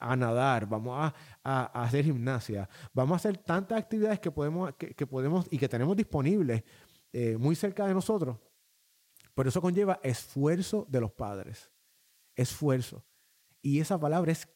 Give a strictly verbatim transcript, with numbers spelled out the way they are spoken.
a nadar, vamos a, a, a hacer gimnasia, vamos a hacer tantas actividades que podemos, que, que podemos y que tenemos disponibles eh, muy cerca de nosotros. Pero eso conlleva esfuerzo de los padres. Esfuerzo. Y esa palabra es